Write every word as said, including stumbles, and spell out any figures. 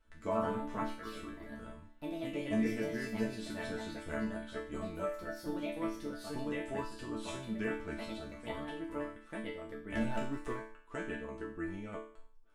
gone on prosperously with them. And they had various successive families of young Nephilim, so went forth to assume their places in the flock, and to reflect credit on their bringing up.